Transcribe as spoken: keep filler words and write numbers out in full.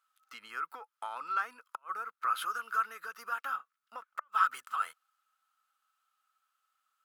तिनीहरूको online order प्रशोधन गर्ने गतिबाट म प्रभावित भएँ।